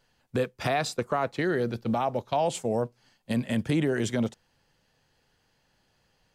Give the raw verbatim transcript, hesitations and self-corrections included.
that pass the criteria that the Bible calls for, and, and Peter is going to